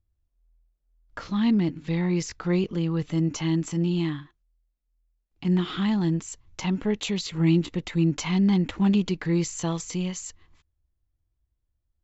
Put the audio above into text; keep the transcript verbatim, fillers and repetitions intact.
Climate varies greatly within Tanzania. In the highlands, temperatures range between ten and twenty degrees Celsius.